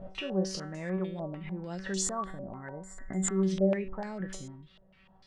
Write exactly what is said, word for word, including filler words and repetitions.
Mister Whistler married a woman who was herself an artist, and she was very proud of him.